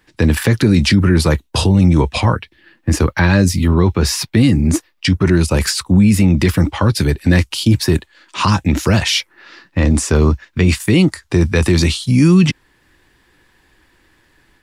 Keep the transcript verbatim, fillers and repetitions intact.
then effectively Jupiter is like pulling you apart. And so as Europa spins, Jupiter is like squeezing different parts of it, and that keeps it hot and fresh. And so they think that, that there's a huge